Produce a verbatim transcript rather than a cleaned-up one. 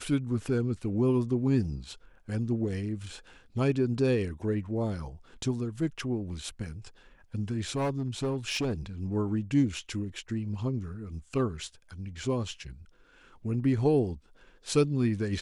drifted with them at the will of the winds and the waves, night and day a great while, till their victual was spent, and they saw themselves shent, and were reduced to extreme hunger and thirst and exhaustion, when behold, suddenly they